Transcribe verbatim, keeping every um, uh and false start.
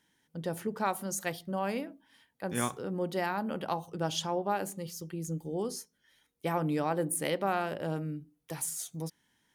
Und der Flughafen ist recht neu, ganz Ja. äh, modern und auch überschaubar, ist nicht so riesengroß. Ja, und New Orleans selber, ähm, das muss